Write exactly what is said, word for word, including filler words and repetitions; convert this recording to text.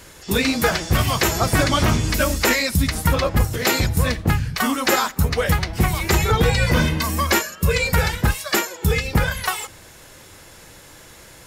Lean back, come on. I said my knees don't dance, we just pull up our pants and do the rock away. Now lean back, lean back, lean back.